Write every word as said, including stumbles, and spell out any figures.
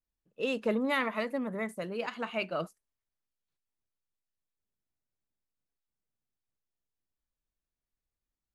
ايه، كلميني عن رحلات المدرسة اللي هي احلى حاجة اصلا.